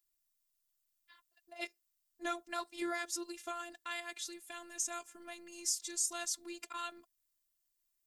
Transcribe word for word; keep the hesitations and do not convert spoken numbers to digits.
Nope, nope, you're absolutely fine. I actually found this out from my niece just last week. I'm